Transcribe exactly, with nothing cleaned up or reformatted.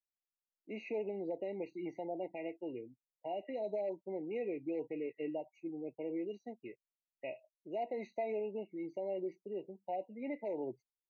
İş yorgunluğu zaten en başta insanlardan kaynaklı oluyor. Tatil adı altında niye böyle bir otele elli altmış bin lira para verirsin ki? Ya, zaten işten yorgunsun, insanları gösteriyorsun. Tatilde yine kalabalık.